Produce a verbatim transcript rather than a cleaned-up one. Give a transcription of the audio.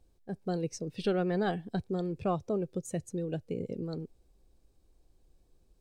Att man liksom, förstår du vad jag menar? Att man pratar om det på ett sätt som gjorde att det, man